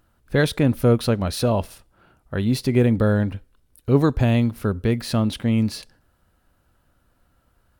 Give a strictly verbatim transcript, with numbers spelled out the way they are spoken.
Fair-skinned folks like myself are used to getting burned, overpaying for big sunscreens,